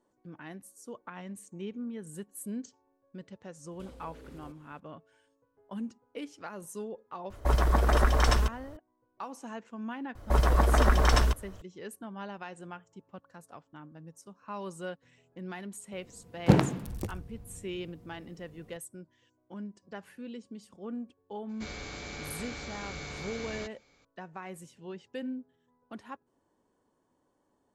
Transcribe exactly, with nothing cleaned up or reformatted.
im eins zu eins neben mir sitzend mit der Person aufgenommen habe. Und ich war so aufgeregt, total außerhalb von meiner Komfortzone tatsächlich ist. Normalerweise mache ich die Podcast-Aufnahmen bei mir zu Hause, in meinem Safe Space, am P C mit meinen Interviewgästen. Und da fühle ich mich rundum sicher, wohl, da weiß ich, wo ich bin und habe